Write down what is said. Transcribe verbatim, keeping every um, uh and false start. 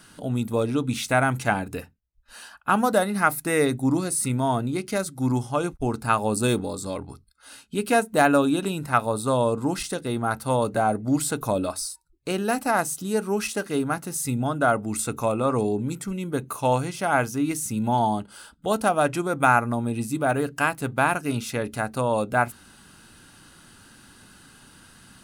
امیدواری رو بیشترم کرده. اما در این هفته گروه سیمان یکی از گروه‌های پرتقاضای بازار بود. یکی از دلایل این تقاضا رشد قیمت‌ها در بورس کالاست. علت اصلی رشد قیمت سیمان در بورس کالا رو میتونیم به کاهش عرضه سیمان با توجه به برنامه‌ریزی برای قطع برق این شرکت‌ها در